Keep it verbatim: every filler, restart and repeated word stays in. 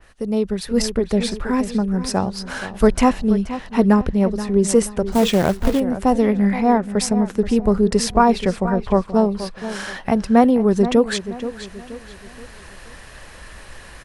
The neighbors whispered their surprise among themselves, for Tephany had not been able to resist the pleasure of putting a feather in her hair for some of the people who despised her for her poor clothes, and many were the jokes